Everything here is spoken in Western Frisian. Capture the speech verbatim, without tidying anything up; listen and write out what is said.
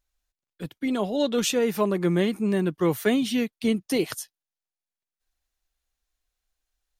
It pineholledossier fan de gemeenten en de provinsje kin ticht.